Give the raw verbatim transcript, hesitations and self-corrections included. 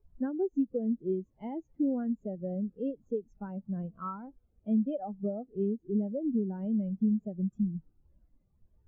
Number sequence is S two one seven eight six five nine R and date of birth is eleven July nineteen seventy.